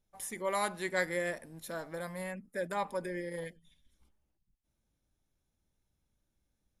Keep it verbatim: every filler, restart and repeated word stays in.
psicologica che, cioè, veramente dopo devi...